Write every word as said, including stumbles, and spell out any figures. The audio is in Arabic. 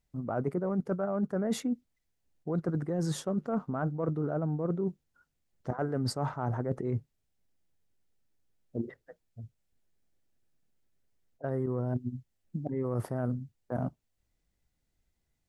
بعد كده وانت بقى وانت ماشي، وانت بتجهز الشنطة معاك برضو القلم برضو، تعلم صح على الحاجات ايه اللي- ايوه، ايوه فعلا فعلا.